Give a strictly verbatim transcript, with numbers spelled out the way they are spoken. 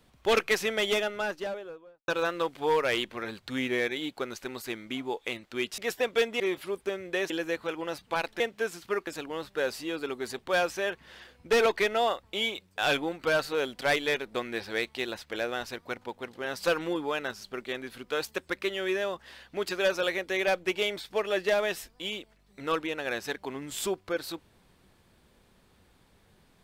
Porque si me llegan más llaves las voy a estar dando por ahí, por el Twitter y cuando estemos en vivo en Twitch. Que estén pendientes, disfruten de eso. Les dejo algunas partes, espero que sea algunos pedacillos de lo que se puede hacer, de lo que no, y algún pedazo del tráiler donde se ve que las peleas van a ser cuerpo a cuerpo, van a estar muy buenas. Espero que hayan disfrutado este pequeño video. Muchas gracias a la gente de Grab The Games por las llaves y no olviden agradecer con un súper súper